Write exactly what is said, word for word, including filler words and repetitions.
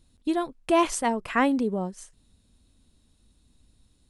You don't guess how kind he was.